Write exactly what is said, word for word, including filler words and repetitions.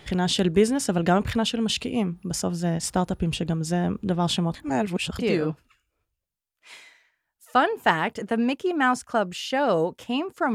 מבחינה של ביזנס, אבל גם מבחינה של משקיעים. בסוף זה סטארט-אפים, שגם זה דבר שמות מעלבו שחטיו. Fun fact, the Mickey Mouse Club show came from